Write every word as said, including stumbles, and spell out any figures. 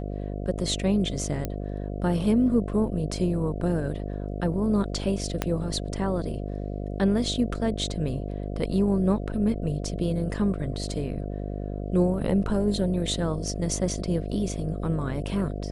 But the stranger said, "By him who brought me to your abode, I will not taste of your hospitality, unless you pledge to me that you will not permit me to be an encumbrance to you, nor impose on yourselves necessity of eating on my account."